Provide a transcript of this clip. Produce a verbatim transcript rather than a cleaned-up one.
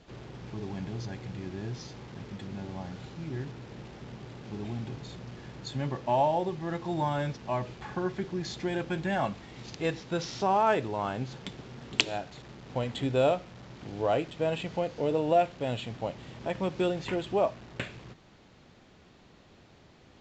for the windows. I can do this. I can do another line here for the windows. So remember, all the vertical lines are perfectly straight up and down. It's the side lines that point to the right vanishing point or the left vanishing point. I can put buildings here as well.